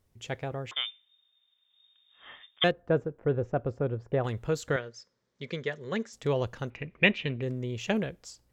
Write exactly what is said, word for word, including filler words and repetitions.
check out our... That does it for this episode of Scaling Postgres. You can get links to all the content mentioned in the show notes.